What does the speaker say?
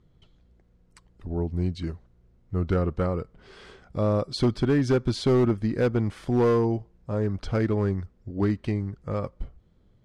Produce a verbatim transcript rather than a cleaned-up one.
The world needs you. No doubt about it. Uh, so today's episode of The Ebb and Flow, I am titling Waking Up.